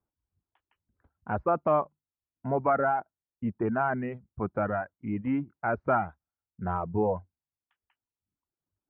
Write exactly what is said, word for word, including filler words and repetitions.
Asatọ mụbara ite naanị pụtara iri asaa na abụọ.